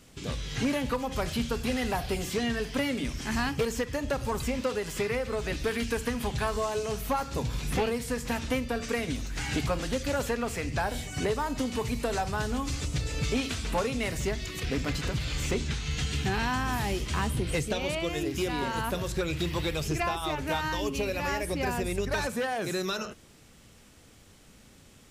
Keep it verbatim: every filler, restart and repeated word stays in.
Miren cómo Panchito tiene la atención en el premio. Ajá. El setenta por ciento del cerebro del perrito está enfocado al olfato. Sí. Por eso está atento al premio. Y cuando yo quiero hacerlo sentar, levanto un poquito la mano y por inercia, ¿ve, Panchito? Sí. Ay, hace Estamos ciencia. con el tiempo, estamos con el tiempo que nos gracias, está ahorcando. ocho de la mañana con trece minutos. Gracias. Hermano.